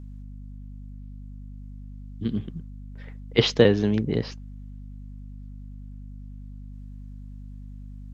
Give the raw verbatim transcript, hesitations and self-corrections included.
قشطة يا زميلي، قشطة.